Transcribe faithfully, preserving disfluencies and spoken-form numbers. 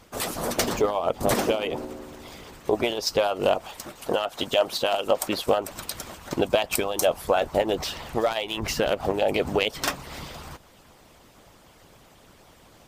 to drive. I'll show you. We'll get it started up, and I have to jump start it off this one, and the battery will end up flat, and it's raining, so I'm going to get wet.